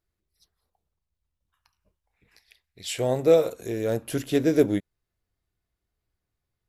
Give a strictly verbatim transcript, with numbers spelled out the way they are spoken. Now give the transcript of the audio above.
E, Şu anda e, yani Türkiye'de de bu